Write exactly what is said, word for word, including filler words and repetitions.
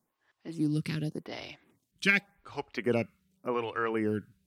as you look out at the day. Jack hoped to get up a little earlier